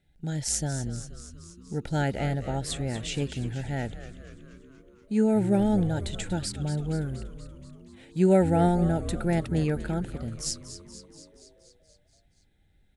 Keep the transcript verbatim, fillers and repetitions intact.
"My son," replied Anne of Austria, shaking her head, "you are wrong not to trust my word. You are wrong not to grant me your confidence.